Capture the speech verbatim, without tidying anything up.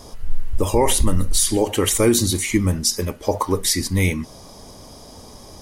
The Horsemen slaughter thousands of humans in Apocalypse's name.